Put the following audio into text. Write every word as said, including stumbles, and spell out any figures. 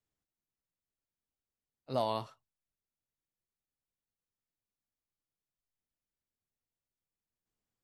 หรอ